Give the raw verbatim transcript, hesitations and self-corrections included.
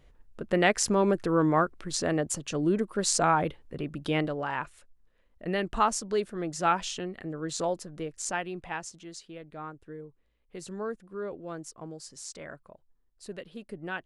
But the next moment the remark presented such a ludicrous side that he began to laugh. And then, possibly from exhaustion and the result of the exciting passages he had gone through, his mirth grew at once almost hysterical, so that he could not